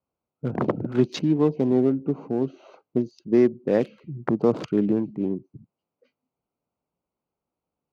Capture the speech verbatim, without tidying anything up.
Ritchie was unable to force his way back into the Australian team.